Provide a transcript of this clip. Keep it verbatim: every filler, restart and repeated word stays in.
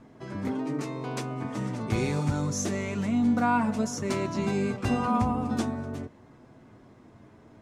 Eu não sei lembrar você de cor.